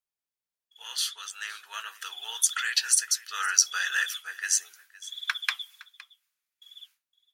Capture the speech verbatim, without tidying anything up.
Walsh was named one of the world's greatest explorers by Life magazine.